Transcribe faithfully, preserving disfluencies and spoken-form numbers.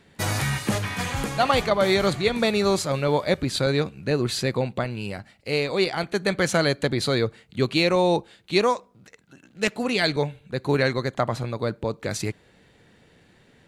Damas y caballeros, bienvenidos a un nuevo episodio de Dulce Compañía. Eh, oye, antes de empezar este episodio, yo quiero, quiero descubrir algo, descubrir algo que está pasando con el podcast. Y es